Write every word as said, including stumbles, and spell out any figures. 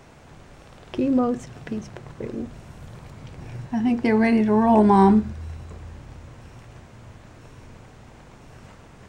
Key most peaceful breeze. I think they're ready to roll, Mom.